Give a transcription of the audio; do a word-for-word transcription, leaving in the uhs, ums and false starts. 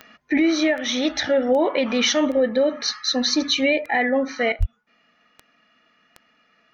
Plusieurs gîtes ruraux et des chambres d'hôtes sont situés à Lonfay.